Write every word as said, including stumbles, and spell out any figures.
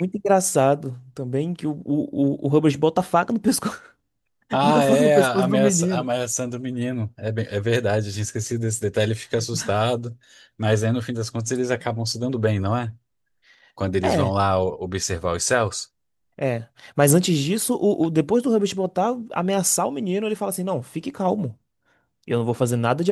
muito engraçado também que o, o, o o Rubbers bota a faca no pescoço, no, Ah, no é, pescoço do ameaça, menino. ameaçando o menino. É, bem- é verdade, eu tinha esquecido desse detalhe, ele fica assustado, mas aí no fim das contas eles acabam se dando bem, não é? Quando eles vão É, lá o- observar os céus. é. Mas antes disso, o, o- depois do Rubbers botar, ameaçar o menino, ele fala assim: não, fique calmo. Eu não vou fazer nada